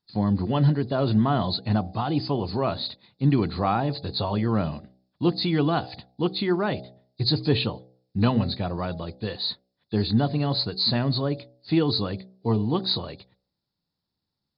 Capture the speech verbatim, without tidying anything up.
formed one hundred thousand miles and a body full of rust into a drive that's all your own. Look to your left. Look to your right. It's official. No one's got a ride like this. There's nothing else that sounds like, feels like, or looks like